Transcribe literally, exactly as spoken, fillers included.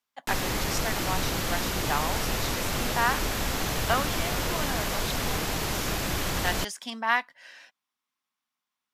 Yep, I just started watching Russian Dolls, which just came back. Oh, yeah, Russian Dolls. That just came back.